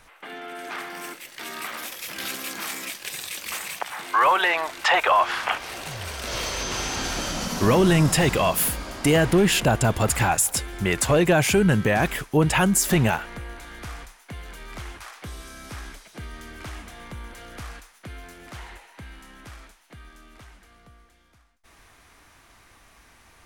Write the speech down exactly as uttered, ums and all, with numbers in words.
Rolling Takeoff. Rolling Takeoff, der Durchstatter-Podcast mit Holger Schönenberg und Hans Finger.